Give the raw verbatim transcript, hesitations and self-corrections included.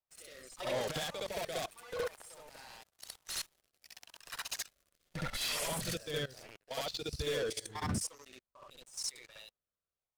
Oh, back the fuck up. Watch the stairs. Watch the stairs. Absolutely fucking stupid.